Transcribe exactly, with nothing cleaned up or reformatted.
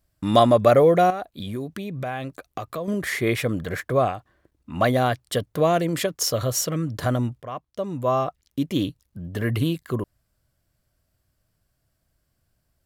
मम Baroda U P bank account शेषं दृष्ट्वा मया चत्वारिंशत्सहस्रं धनं प्राप्तं वा इति दृढीकुरु।